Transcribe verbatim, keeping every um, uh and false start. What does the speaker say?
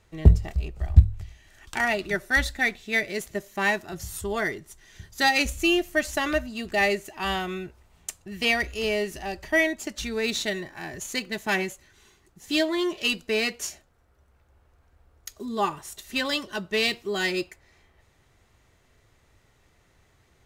into April. All right, your first card here is the Five of Swords. So I see for some of you guys, um, there is a current situation uh, signifies feeling a bit lost, feeling a bit like